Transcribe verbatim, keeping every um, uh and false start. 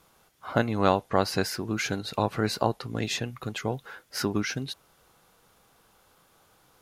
Honeywell Process Solutions offers automation control solutions.